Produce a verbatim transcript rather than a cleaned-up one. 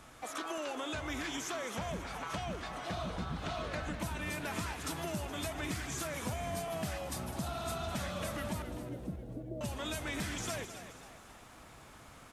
Come on and let me hear you say ho, ho, ho. Everybody in the house, come on and let me hear you say ho, ho. Everybody, come on and let me hear you say